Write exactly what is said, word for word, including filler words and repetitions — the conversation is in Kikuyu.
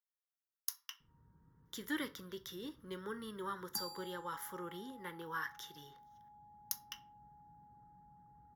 Kithure Kindiki ni munini wa mutongoria wa bururi na ni wakiri.